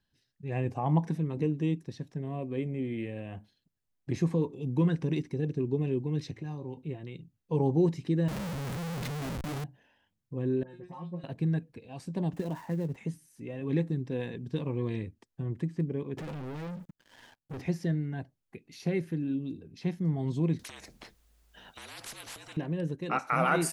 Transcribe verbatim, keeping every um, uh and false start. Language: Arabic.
يعني تعمقت في المجال ده، اكتشفت ان هو بإني بيشوفوا الجمل، طريقة كتابة الجمل، الجمل شكلها رو يعني روبوتي كده، ولا بتعبر اكنك، اصل انت ما بتقرا حاجه بتحس يعني، ولكن انت بتقرا روايات، لما بتكتب رو... تقرا روايه بتحس انك شايف ال... شايف من منظور الكاتب، على عكس الحاجات اللي عاملها الذكاء ع- على الاصطناعي. عكس